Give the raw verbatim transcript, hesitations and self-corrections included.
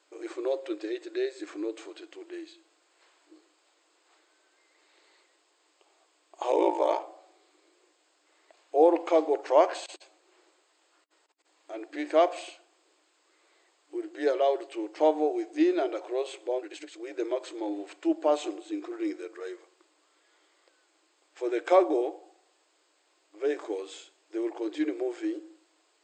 If not twenty-eight days, if not forty-two days. However, all cargo trucks and pickups will be allowed to travel within and across boundary districts with a maximum of two persons, including the driver. For the cargo vehicles, they will continue moving